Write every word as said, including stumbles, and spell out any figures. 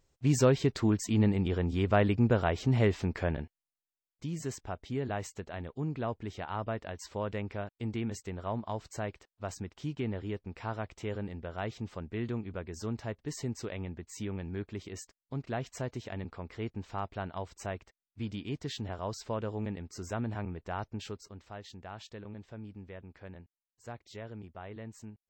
wie solche Tools Ihnen in Ihren jeweiligen Bereichen helfen können. Dieses Papier leistet eine unglaubliche Arbeit als Vordenker, indem es den Raum aufzeigt, was mit Key-generierten Charakteren in Bereichen von Bildung über Gesundheit bis hin zu engen Beziehungen möglich ist, und gleichzeitig einen konkreten Fahrplan aufzeigt, wie die ethischen Herausforderungen im Zusammenhang mit Datenschutz und falschen Darstellungen vermieden werden können, sagt Jeremy Beilenson,